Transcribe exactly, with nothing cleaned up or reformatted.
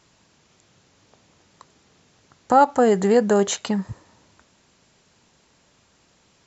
папа и две дочки